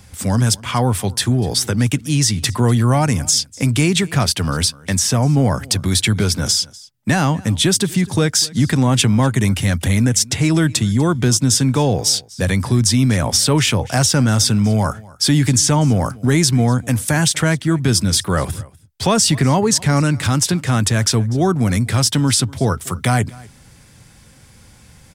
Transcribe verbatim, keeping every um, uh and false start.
Form has powerful tools that make it easy to grow your audience, engage your customers, and sell more to boost your business. Now, in just a few clicks, you can launch a marketing campaign that's tailored to your business and goals. That includes email, social, S M S, and more, so you can sell more, raise more, and fast-track your business growth. Plus, you can always count on Constant Contact's award-winning customer support for guidance.